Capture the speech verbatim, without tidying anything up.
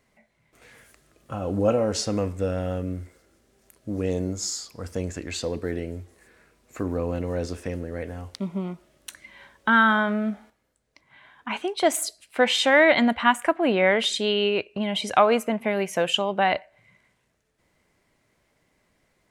Uh, what are some of the um, wins or things that you're celebrating for Rowan or as a family right now? Mm-hmm. Um, I think just for sure in the past couple of years, she, you know, she's always been fairly social, but